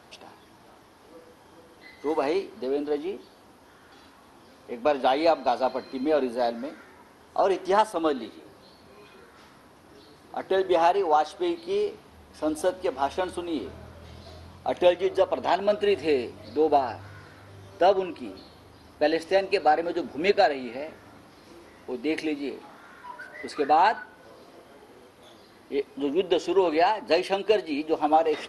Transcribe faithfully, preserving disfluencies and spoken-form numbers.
तो भाई देवेंद्र जी, एक बार जाइए आप गाज़ा पट्टी में और इज़राइल में और इतिहास समझ लीजिए। अटल बिहारी वाजपेयी की संसद के भाषण सुनिए। अटल जी जब प्रधानमंत्री थे दो बार, तब उनकी पैलेस्टाइन के बारे में जो भूमिका रही है वो देख लीजिए। उसके बाद ये जो युद्ध शुरू हो गया, जयशंकर जी जो हमारे